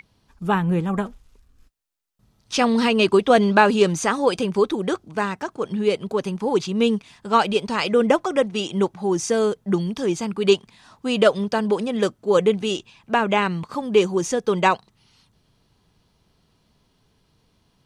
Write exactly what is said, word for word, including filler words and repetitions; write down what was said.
và người lao động. Trong hai ngày cuối tuần, Bảo hiểm xã hội thành phố Thủ Đức và các quận huyện của thành phố Hồ Chí Minh gọi điện thoại đôn đốc các đơn vị nộp hồ sơ đúng thời gian quy định, huy động toàn bộ nhân lực của đơn vị, bảo đảm không để hồ sơ tồn đọng.